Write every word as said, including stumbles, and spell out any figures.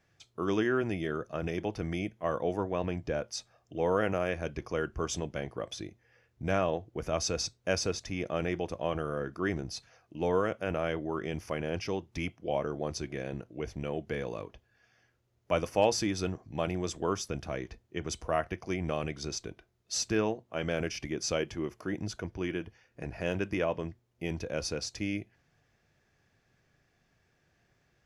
Earlier in the year, unable to meet our overwhelming debts, Laura and I had declared personal bankruptcy. Now, with us as S S T unable to honor our agreements, Laura and I were in financial deep water once again with no bailout. By the fall season, money was worse than tight. It was practically non-existent. Still, I managed to get side two of Cretins completed and handed the album into S S T.